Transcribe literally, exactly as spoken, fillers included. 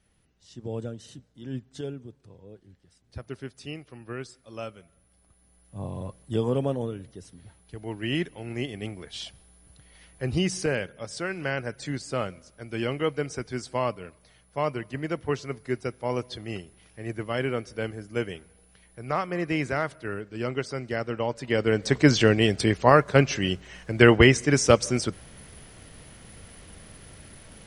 십오 장 십일 절부터 읽겠습니다. Chapter fifteen from verse eleven. 어, 영어로만 오늘 읽겠습니다. Okay, we'll read only in English. And he said, a certain man had two sons, and the younger of them said to his father, Father, give me the portion of goods that falleth to me. And he divided unto them his living. And not many days after, the younger son gathered all together and took his journey into a far country, and there wasted his substance with